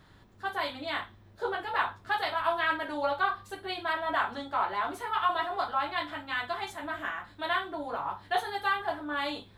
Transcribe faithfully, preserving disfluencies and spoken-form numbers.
เข้าใจไหมเนี่ยคือมันก็แบบเข้าใจว่าเอางานมาดูแล้วก็สกรีนมาระดับหนึ่งก่อนแล้วไม่ใช่ว่าเอามาทั้งหมดร้อยงานพันงานก็ให้ฉันมาหามานั่งดูหรอแล้วฉันจะจ้างเธอทำไม